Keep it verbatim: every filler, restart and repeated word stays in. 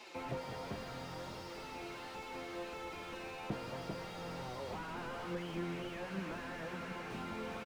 I'm a union man.